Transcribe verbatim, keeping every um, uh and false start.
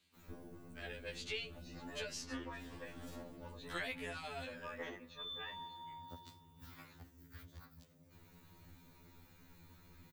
M S G, just Greg, uh,